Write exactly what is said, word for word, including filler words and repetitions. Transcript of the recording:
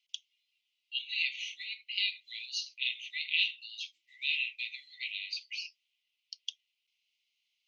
Only if free pig roast and free edibles were provided by the organizers.